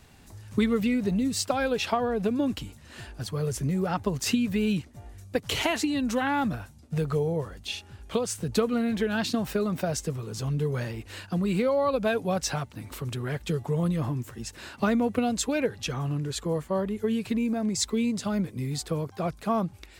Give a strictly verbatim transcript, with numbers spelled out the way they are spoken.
We review the new stylish horror The Monkey, as well as the new Apple T V Beckettian drama The Gorge. Plus, the Dublin International Film Festival is underway, and we hear all about what's happening from director Grania Humphreys. I'm open on Twitter, John underscore Fardy, or you can email me screentime at newstalk dot com.